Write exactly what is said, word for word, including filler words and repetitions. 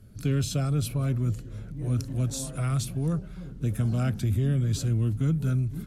They're satisfied with, with what's asked for. They come back to here and they say, we're good, then